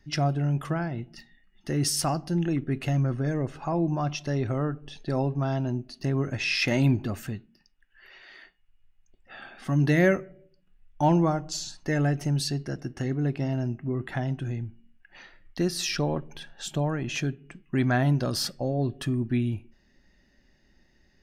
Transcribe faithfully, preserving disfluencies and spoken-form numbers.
each other and cried. They suddenly became aware of how much they hurt the old man, and they were ashamed of it. From there onwards, they let him sit at the table again and were kind to him. This short story should remind us all to be